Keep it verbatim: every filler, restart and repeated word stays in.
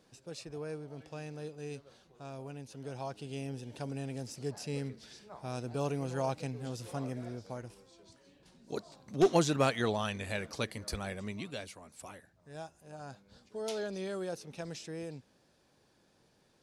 Especially the way we've been playing lately, uh, winning some good hockey games and coming in against a good team. Uh, the building was rocking. It was a fun game to be a part of. What what was it about your line that had it clicking tonight? I mean, you guys were on fire. Yeah, yeah. Well, earlier in the year we had some chemistry, and